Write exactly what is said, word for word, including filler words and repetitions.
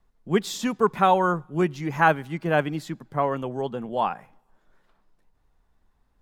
Which superpower would you have if you could have any superpower in the world, and why?